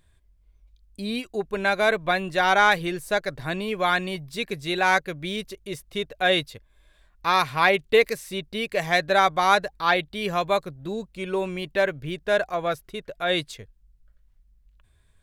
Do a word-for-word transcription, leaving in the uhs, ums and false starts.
ई उपनगर बञ्जारा हिल्सक धनी वाणिज्यिक जिलाक बीच स्थित अछि आ हाइटेक सिटीक हैदराबाद आइटी हबक दू किलोमीटर भीतर अवस्थित अछि।